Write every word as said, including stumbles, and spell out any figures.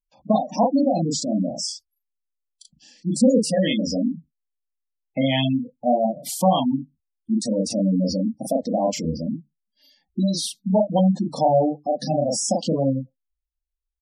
But help me to understand this. Utilitarianism and uh, from utilitarianism, effective altruism, is what one could call a kind of a secular